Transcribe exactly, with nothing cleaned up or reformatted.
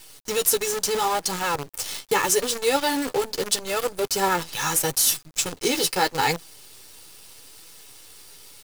die wir zu diesem Thema heute haben. Ja, also Ingenieurin und Ingenieurin wird ja, ja seit schon Ewigkeiten eigentlich